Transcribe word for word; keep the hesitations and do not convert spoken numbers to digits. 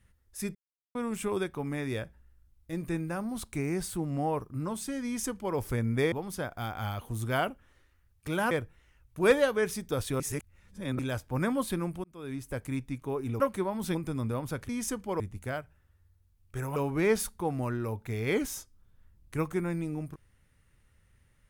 Si tú vas a ver un show de comedia, entendamos que es humor. No se dice por ofender. Vamos a, a, a juzgar. Claro, puede haber situaciones y las ponemos en un punto de vista crítico y lo claro que vamos a un punto en donde vamos a dice por criticar, pero lo ves como lo que es, creo que no hay ningún problema.